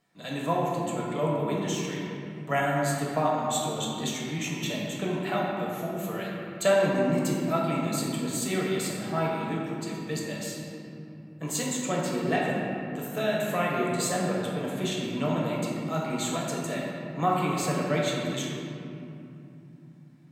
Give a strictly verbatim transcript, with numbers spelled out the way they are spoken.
and evolved into a global industry, brands, department stores and distribution chains couldn't help but fall for it, turning the knitted ugliness into a serious and highly lucrative business. And since twenty eleven, the third Friday of December has been officially nominated Ugly Sweater Day, marking a celebration of this